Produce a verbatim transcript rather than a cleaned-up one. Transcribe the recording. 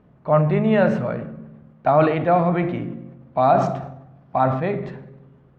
continuous হয় তাহলে এটাও হবে কি পাস্ট পারফেক্ট